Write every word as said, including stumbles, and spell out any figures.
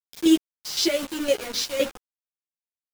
keep shaking it and shaking